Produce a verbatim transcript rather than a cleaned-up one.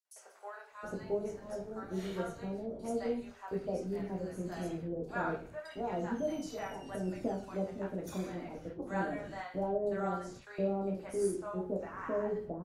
Supportive housing, supportive housing, individual housing, is that you have a concern who is like, wow, you didn't check that and check, let's make an appointment at the clinic, rather than they're on the street, it gets so bad.